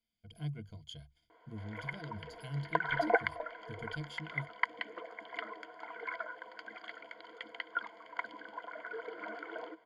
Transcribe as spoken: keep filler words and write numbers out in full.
agriculture, rural development, and in particular, the protection of